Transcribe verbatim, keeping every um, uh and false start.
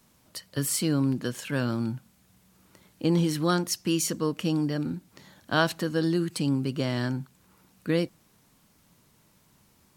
assumed the throne. In his once peaceable kingdom, after the looting began, great